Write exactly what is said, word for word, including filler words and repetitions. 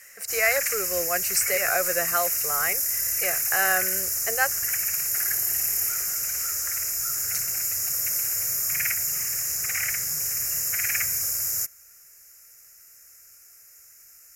F D A approval once you step yeah. over the health line. Yeah. Um, and that.